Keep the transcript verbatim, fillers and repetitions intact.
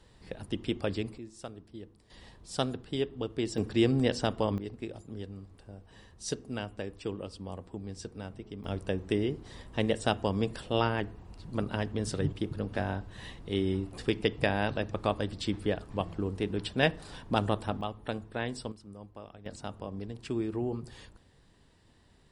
អតិភិបរបស់យើងគឺសន្តិភាពសន្តិភាពបើពេលសង្គ្រាមអ្នកសារព័ត៌មានគឺអត់មានថាសិទ្ធិណាទៅចូលអសមរភូមិមានសិទ្ធិណាទេគេមិនឲ្យទៅទេហើយអ្នកសារព័ត៌មានខ្លាចมันអាចមានសេរីភាពក្នុងការអេធ្វើកិច្ចការដែលប្រកបដោយវិជ្ជាជីវៈរបស់ខ្លួនទេដូច្នេះបានរដ្ឋាភិបាលប្រឹងប្រែងសូមសំណូមពរឲ្យអ្នកសារព័ត៌មាននឹងជួយរួម